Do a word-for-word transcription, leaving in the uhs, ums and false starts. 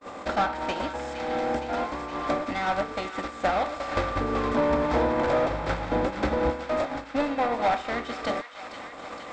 clock face. Now the face itself. One more washer just to